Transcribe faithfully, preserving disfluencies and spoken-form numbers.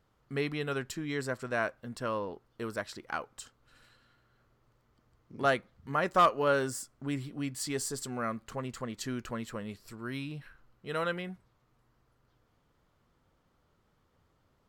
maybe another two years after that until it was actually out. Like, my thought was we'd, we'd see a system around twenty twenty-two, twenty twenty-three. You know what I mean?